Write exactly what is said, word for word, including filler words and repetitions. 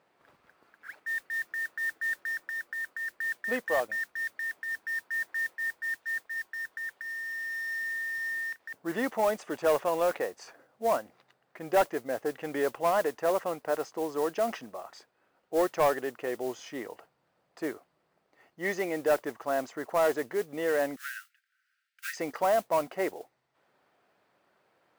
Leapfrogging. Review points for telephone locates. one. Conductive method can be applied at telephone pedestals or junction box, or targeted cables shield. two. Using inductive clamps requires a good near-end ground. Placing clamp on cable.